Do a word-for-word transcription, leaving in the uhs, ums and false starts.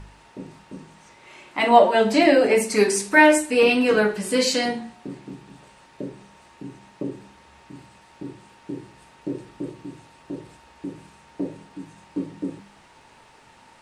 And what we'll do is to express the angular position